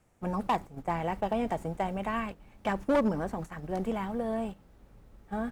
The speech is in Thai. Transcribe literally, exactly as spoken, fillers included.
มันต้องตัดสินใจแล้วแกก็ยังตัดสินใจไม่ได้แกพูดเหมือนว่าสองสามเดือนที่แล้วเลยฮะ